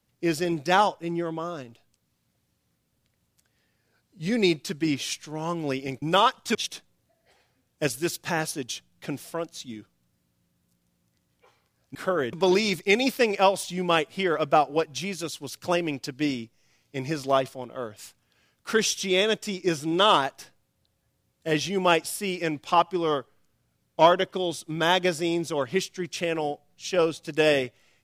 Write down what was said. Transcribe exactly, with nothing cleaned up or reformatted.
is in doubt in your mind, you need to be strongly in, not to, as this passage confronts you. Courage to believe anything else you might hear about what Jesus was claiming to be in his life on earth. Christianity is not, as you might see in popular articles, magazines, or History Channel shows today,